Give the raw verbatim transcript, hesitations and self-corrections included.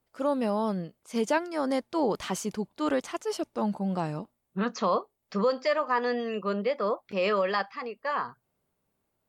그러면 재작년에 또 다시 독도를 찾으셨던 건가요? 그렇죠. 두 번째로 가는 건데도 배에 올라타니까